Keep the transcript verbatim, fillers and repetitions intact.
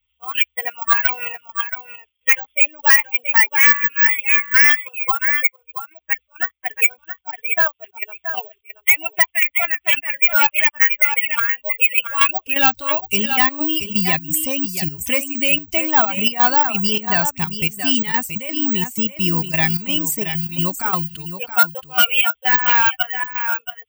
Este, le mojaron, le mojaron, pero sí hay lugares en Sayama, en el Mango, en Guamo, personas perdieron, perdidas o perdieron todo. Hay muchas personas que han perdido la vida en el Mango y de Guamo. Relató Eliani Villavicencio, residente en la barriada Viviendas Campesinas del municipio Gran Mense, Río Cauto. Todavía está